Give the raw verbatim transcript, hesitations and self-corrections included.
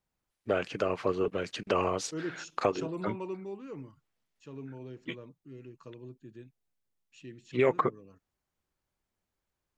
Belki daha fazla, belki daha az Öyle ç- çalınma kalıyorsun. malınma oluyor mu? Çalınma olayı falan, öyle kalabalık dedin. Bir şey mi çalınır Yok, mı oralar?